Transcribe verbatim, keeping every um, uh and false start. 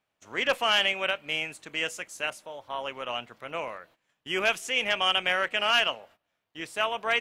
redefining what it means to be a successful Hollywood entrepreneur. You have seen him on American Idol. You celebrate